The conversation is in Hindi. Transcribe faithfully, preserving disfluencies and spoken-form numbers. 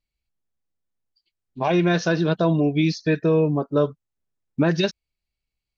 भाई मैं सच बताऊं, मूवीज पे तो मतलब मैं जस्ट